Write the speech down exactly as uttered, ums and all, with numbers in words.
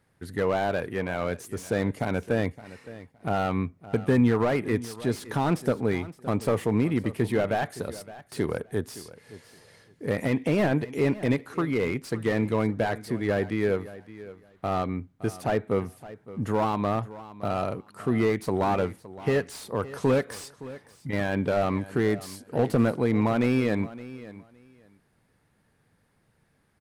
go at it, you know, it's the same kind of thing. Um, but then you're right, it's just constantly on social media because you have access to it. It's and and and, and it creates, again, going back to the idea of um, this type of drama uh, creates a lot of hits or clicks, and um, creates ultimately money and